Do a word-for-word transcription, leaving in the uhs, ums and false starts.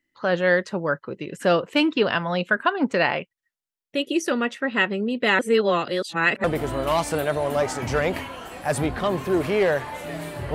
pleasure to work with you. So thank you, Emily, for coming today. Thank you so much for having me back. Because we're in Austin and everyone likes to drink. As we come through here,